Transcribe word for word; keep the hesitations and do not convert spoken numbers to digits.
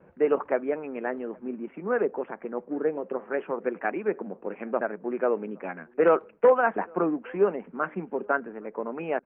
de los que habían en el año dos mil diecinueve, cosa que no ocurre en otros resorts del Caribe, como por ejemplo la República Dominicana. Pero todas las producciones más importantes de la economía